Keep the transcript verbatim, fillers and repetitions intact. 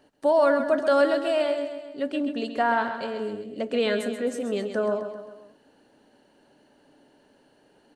por, por todo lo que, lo que implica el- la crianza, el crecimiento